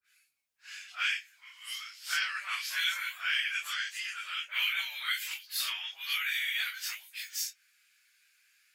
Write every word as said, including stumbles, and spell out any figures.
Nej, fair enough. Eller hur? Nej, det tar ju tiden här. Ja, det har man ju förstått. Ja. Och då är det ju jävligt tråkigt.